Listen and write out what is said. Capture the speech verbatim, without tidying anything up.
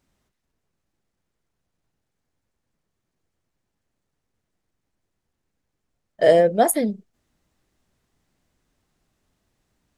آه مثلا.